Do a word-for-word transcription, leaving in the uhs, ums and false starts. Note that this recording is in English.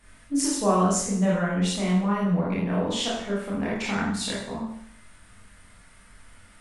Missus Wallace could never understand why the Morgan Knowles shut her from their charmed circle.